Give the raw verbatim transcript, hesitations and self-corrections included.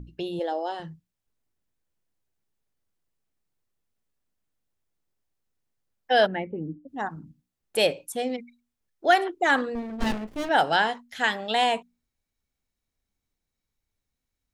กี่ปีแล้วอะเออหมายถึงที่ทำเจ็ดใช่ไหมอ้วนจำวันที่แบบว่าครั้งแรก